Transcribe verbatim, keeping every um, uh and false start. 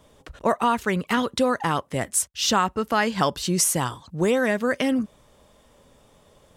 or offering outdoor outfits, Shopify helps you sell wherever and